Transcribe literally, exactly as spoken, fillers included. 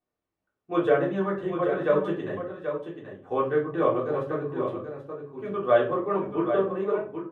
ମୁଁ ଜାଣିନି ଆମେ ଠିକ୍ ବାଟରେ ଯାଉଛେ କି ନାହିଁ। ଫୋନରେ ଗୋଟେ ଅଲଗା ରାସ୍ତା ଦେଖୁଛୁ, କିନ୍ତୁ ଡ୍ରାଇଭର କ'ଣ ଭୁଲ ଟର୍ନ ନେଇଗଲା।